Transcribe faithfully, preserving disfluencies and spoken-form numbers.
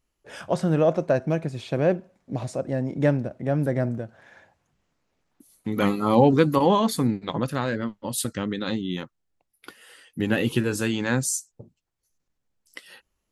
اصلا اللقطه بتاعت مركز الشباب ما حصل يعني، جامده جامده جامده. ده هو بجد، هو اصلا عامه عادل امام اصلا كان بينقي بينقي كده زي ناس